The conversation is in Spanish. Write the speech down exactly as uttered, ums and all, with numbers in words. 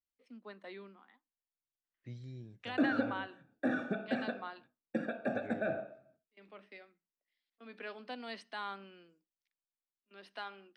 cincuenta y uno, ¿eh? Sí. Gana el mal. Gana el mal. cien por ciento. Bueno, mi pregunta no es tan... No es tan